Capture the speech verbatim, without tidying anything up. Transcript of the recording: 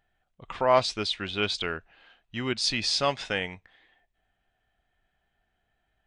across this resistor, you would see something